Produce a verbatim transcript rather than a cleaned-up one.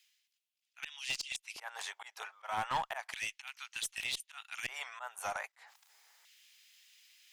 Tra i musicisti che hanno eseguito il brano è accreditato il tastierista Ray Manzarek.